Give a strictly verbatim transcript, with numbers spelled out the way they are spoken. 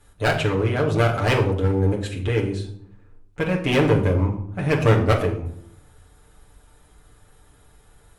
Naturally, I was not idle during the next few days, but at the end of them I had learned nothing.